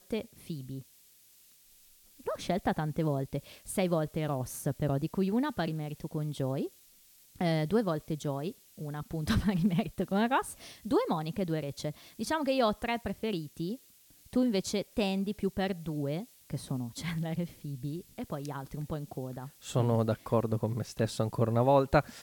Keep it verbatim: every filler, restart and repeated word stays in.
Phoebe. L'ho scelta tante volte, sei volte Ross però, di cui una pari merito con Joy, eh, due volte Joy, una appunto pari merito con Ross, due Monica e due Rachel. Diciamo che io ho tre preferiti, tu invece tendi più per due, che sono Chandler e Phoebe, e poi gli altri un po' in coda. Sono d'accordo con me stesso ancora una volta.